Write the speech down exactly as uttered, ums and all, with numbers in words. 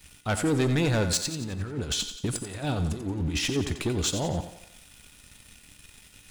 I fear they may have seen and heard us. If they have, they will be sure to kill us all."